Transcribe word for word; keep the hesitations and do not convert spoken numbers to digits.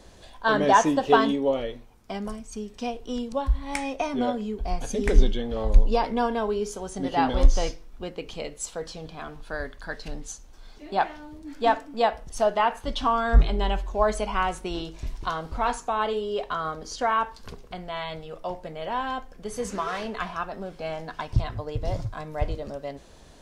Um, that's the fun. M I C K E Y M O U S E. I think there's a jingle. Yeah, no, no, we used to listen Mickey to that Mouse. with the with the kids for Toontown for cartoons. Toontown. Yep, yep, yep. So that's the charm, and then of course it has the um, crossbody um, strap, and then you open it up. This is mine. I haven't moved in. I can't believe it. I'm ready to move in.